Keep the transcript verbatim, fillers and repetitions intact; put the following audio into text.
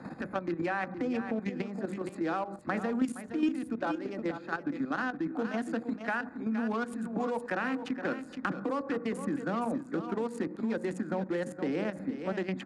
familiar, tenho convivência social, mas aí o espírito da lei é deixado de lado e começa a ficar em nuances burocráticas. A própria decisão, eu trouxe aqui a decisão do S T F, quando a gente